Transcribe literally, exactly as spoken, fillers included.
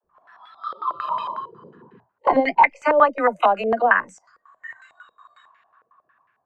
And then exhale like you were fogging the glass.